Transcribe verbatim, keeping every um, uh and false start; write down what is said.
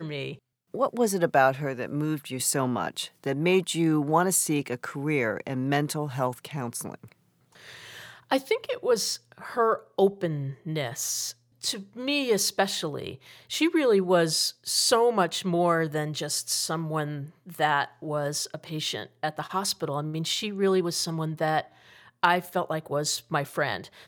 me. What was it about her that moved you so much, that made you want to seek a career in mental health counseling? I think it was her openness. To me especially, she really was so much more than just someone that was a patient at the hospital. I mean, she really was someone that I felt like was my friend.